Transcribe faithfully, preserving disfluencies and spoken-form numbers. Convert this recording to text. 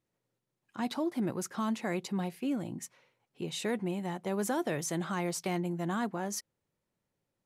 I told him it was contrary to my feelings. He assured me that there was others in higher standing than I was